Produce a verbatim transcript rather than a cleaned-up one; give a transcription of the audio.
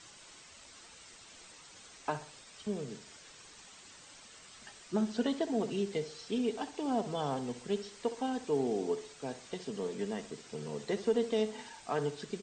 あ、そう。まあ、それでもいいですし、あとは、まあ、あの、クレジットカードを使って、そのユナイテッドの、で、それで、あの、次